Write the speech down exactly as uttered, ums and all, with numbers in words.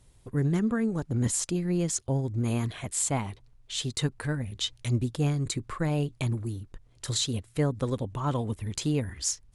Remembering what the mysterious old man had said, she took courage and began to pray and weep till she had filled the little bottle with her tears.